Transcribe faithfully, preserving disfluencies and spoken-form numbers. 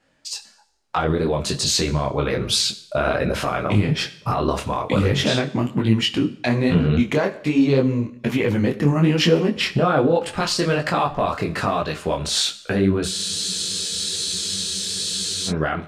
I really wanted to see Mark Williams uh, in the final. Yes. I love Mark Williams. Yes, I like Mark Williams too. And then mm-hmm. you got the, um, have you ever met the Ronnie O'Sherman? No, I walked past him in a car park in Cardiff once. He was ramp